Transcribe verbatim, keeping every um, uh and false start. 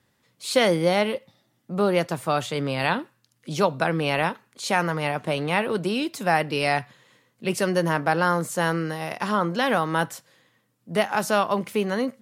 Tjejer börjar ta för sig mera, jobbar mera, tjänar mera pengar. Och det är ju tyvärr det, liksom den här balansen handlar om. Att det, alltså, om kvinnan inte